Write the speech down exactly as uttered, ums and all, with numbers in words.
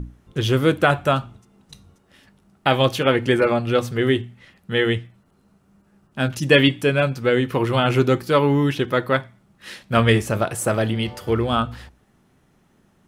Je veux Tintin. Aventure avec les Avengers, mais oui, mais oui. Un petit David Tennant, bah oui, pour jouer à un jeu Doctor Who, je sais pas quoi. Non mais ça va, ça va limite trop loin.